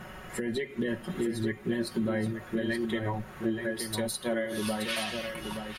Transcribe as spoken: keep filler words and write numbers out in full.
Tragic death is witnessed by Valentino, who has just arrived by car.